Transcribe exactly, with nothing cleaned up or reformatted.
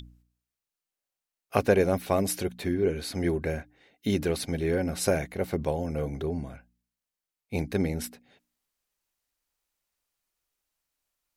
Att det redan fanns strukturer som gjorde idrottsmiljöerna säkra för barn och ungdomar. Inte minst